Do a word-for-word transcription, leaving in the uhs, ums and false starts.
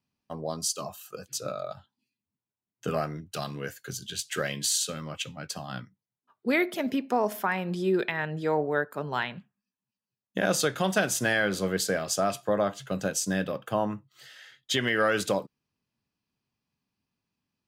on one stuff that uh, that I'm done with because it just drains so much of my time. Where can people find you and your work online? Yeah, so Content Snare is obviously our SaaS product, content snare dot com. Jimmy Rose dot